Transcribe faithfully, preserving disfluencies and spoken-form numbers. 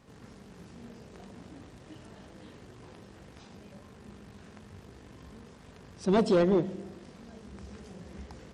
什么节日？